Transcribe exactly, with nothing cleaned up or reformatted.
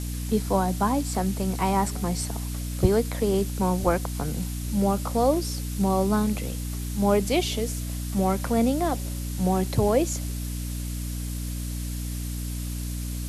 Before I buy something, I ask myself, will it create more work for me? More clothes, more laundry, more dishes, more cleaning up, more toys?